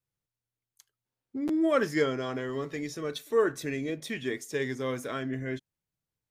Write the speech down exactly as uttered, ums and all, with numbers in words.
What is going on, everyone? Thank you so much for tuning in to Jake's Take. As always, I'm your host,